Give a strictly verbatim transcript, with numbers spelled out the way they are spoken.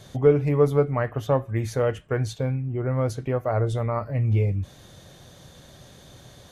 Google, he was with Microsoft Research, Princeton, University of Arizona, and Yale.